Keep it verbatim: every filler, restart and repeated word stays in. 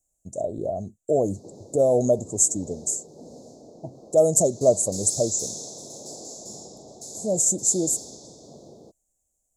A um, oi, girl medical student, go and take blood from this patient. You know, she, she was